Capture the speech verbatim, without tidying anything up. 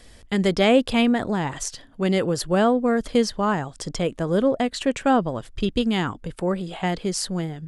And the day came at last when it was well worth his while to take the little extra trouble of peeping out before he had his swim.